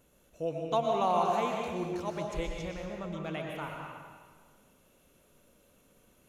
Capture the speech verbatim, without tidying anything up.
ผมต้องรอให้คุณเข้าไปเช็คใช่ไหมว่ามันมีแมลงสาบ